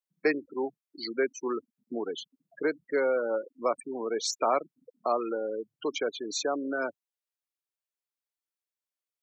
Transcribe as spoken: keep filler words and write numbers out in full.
pentru județul Mureș. Cred că va fi un restart al tot ceea ce înseamnă